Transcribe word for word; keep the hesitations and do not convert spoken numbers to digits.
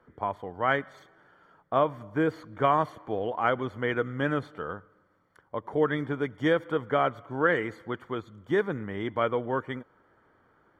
The apostle writes, "Of this gospel I was made a minister, according to the gift of God's grace, which was given me by the working